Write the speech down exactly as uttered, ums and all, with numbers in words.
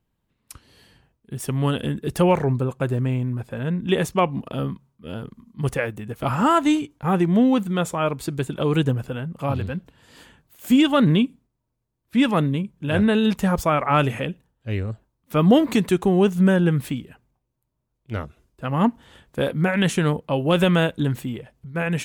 يسمونه تورم بالقدمين مثلا لأسباب متعددة. فهذه هذه مو ما صاير بسبة الأوردة مثلا غالبا. في ظني في ظني لأن نعم. الالتهاب صاير عالي حيل. أيوة. فممكن تكون وذمة لمفية. نعم. تمام. فمعنى شنو أو وذمة لمفية؟ معنى